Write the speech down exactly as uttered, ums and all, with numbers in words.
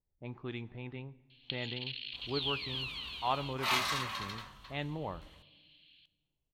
including painting, sanding, woodworking, automotive refinishing, and more.